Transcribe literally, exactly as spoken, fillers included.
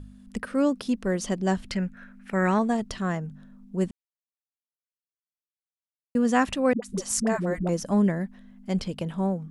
The cruel keepers had left him for all that time with. He was afterwards discovered by his owner and taken home.